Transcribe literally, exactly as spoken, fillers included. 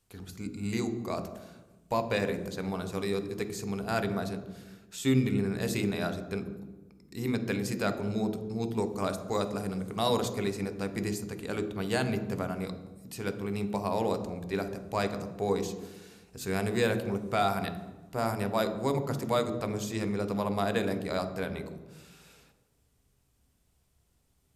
liukkaat paperit ja semmoinen, se oli jotenkin semmoinen äärimmäisen synnillinen esine ja sitten ihmettelin sitä, kun muut, muut luokkalaiset pojat lähinnä niin naureskeli sinne tai piti sitäkin älyttömän jännittävänä, niin itselle tuli niin paha olo, että mun piti lähteä paikata pois. Ja se on jäänyt vieläkin mulle päähän ja, päähän ja voimakkaasti vaikuttaa myös siihen, millä tavalla mä edelleenkin ajattelen niin kuin